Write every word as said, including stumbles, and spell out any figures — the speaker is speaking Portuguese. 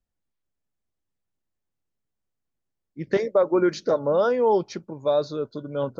E tem bagulho de tamanho ou tipo vaso é tudo mesmo